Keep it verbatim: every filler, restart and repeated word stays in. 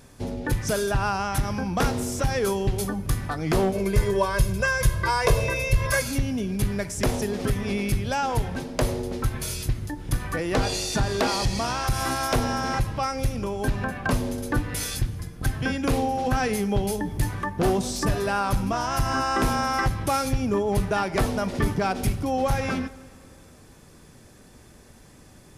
Salamat sa'yo, ang iyong liwanag ay nagnining nagsisilbing ilaw. Kaya't salamat, Panginoon, binuhay mo. O salamat, Panginoon, dagat ng pigati ko ay